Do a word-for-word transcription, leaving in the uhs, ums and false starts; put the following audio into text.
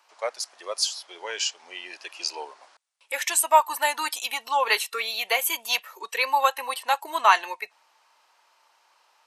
Шукати, сподіватися, що сподіваюся, що ми її таки зловимо. Якщо собаку знайдуть і відловлять, то її десять діб утримуватимуть на комунальному підприємстві.